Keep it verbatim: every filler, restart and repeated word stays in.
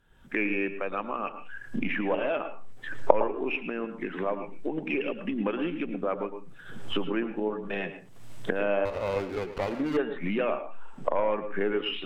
कि ये Panama issue आया और उसमें उनके खिलाफ उनकी अपनी मर्जी के मुताबिक सुप्रीम कोर्ट ने कॉग्निजेंस लिया और फिर